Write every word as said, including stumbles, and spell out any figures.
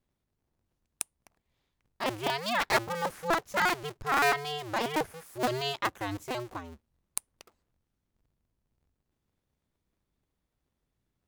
Aduane a Aborɔfoɔ taa di paa ne bayerɛ fufuo ne akrantenkwan.